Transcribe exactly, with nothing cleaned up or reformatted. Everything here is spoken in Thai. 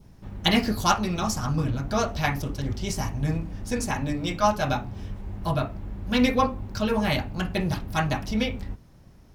อันนี้คือคอร์สหนึ่งเนาะสามหมื่นแล้วก็แพงสุดจะอยู่ที่แสนหนึ่งซึ่งแสนหนึ่งนี่ก็จะแบบเอาแบบไม่นึกว่าเขาเรียกว่าไงอ่ะมันเป็นดัดฟันแบบที่ไม่